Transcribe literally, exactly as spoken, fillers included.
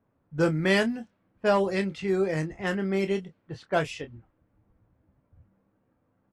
The men fell into an animated discussion.